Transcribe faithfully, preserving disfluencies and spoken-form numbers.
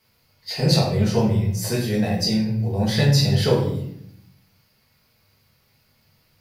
陈小林说明此举乃经武龙生前授意。